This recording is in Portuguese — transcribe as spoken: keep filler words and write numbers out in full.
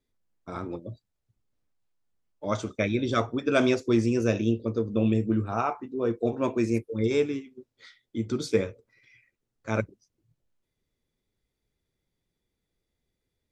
Ah, nossa. Ótimo, porque aí ele já cuida das minhas coisinhas ali enquanto eu dou um mergulho rápido, aí eu compro uma coisinha com ele e, e tudo certo. Cara,